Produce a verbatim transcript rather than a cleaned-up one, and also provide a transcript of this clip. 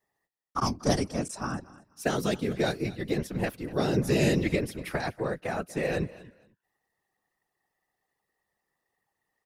I bet it gets hot. Sounds like you've got, you're getting some hefty runs in, you're getting some track workouts in.